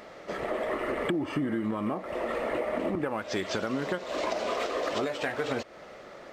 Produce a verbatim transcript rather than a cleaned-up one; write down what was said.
túl sűrűn vannak, de majd szétszedem őket. A lestán köszönöm.